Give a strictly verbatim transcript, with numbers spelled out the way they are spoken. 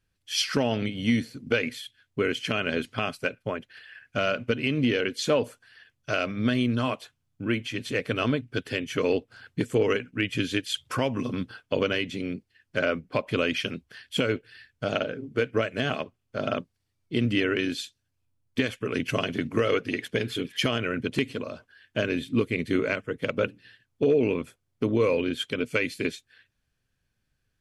strong youth base, whereas China has passed that point. Uh, but India itself uh, may not reach its economic potential before it reaches its problem of an aging uh, population. So, uh, but right now, uh, India is desperately trying to grow at the expense of China in particular, and is looking to Africa. But all of the world is going to face this